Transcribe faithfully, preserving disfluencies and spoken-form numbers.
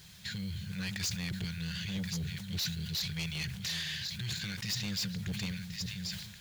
najkasneje pa na jugu vzhodu Slovenije. No, hkrati s tem se bo potem